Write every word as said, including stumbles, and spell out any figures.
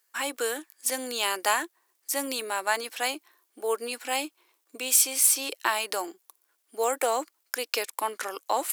बेवहायबो जोंनिया दा जोंनि माबानिफ्राय बर्डनिफ्राय बि सि सि आइ दं, board of cricket control of